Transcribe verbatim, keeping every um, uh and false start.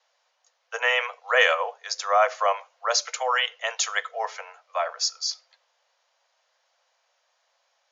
The name Reo is derived from respiratory enteric orphan viruses.